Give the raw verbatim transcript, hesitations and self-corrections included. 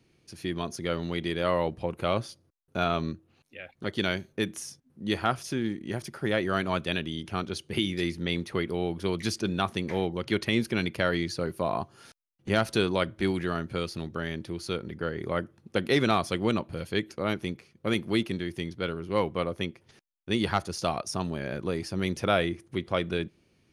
a few months ago when we did our old podcast. Um, yeah, like you know, it's you have to you have to create your own identity. You can't just be these meme tweet orgs or just a nothing org. Like your team's going to carry you so far. You have to like build your own personal brand to a certain degree. Like like even us, like we're not perfect. I don't think I think we can do things better as well. But I think I think you have to start somewhere at least. I mean, today we played the